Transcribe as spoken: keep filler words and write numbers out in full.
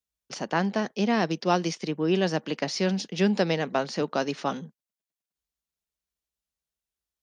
Als setanta era habitual distribuir les aplicacions juntament amb el seu codi font.